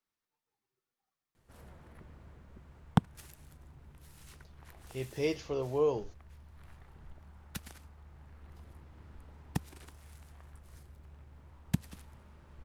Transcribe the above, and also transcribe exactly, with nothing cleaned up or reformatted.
He paid for the wool.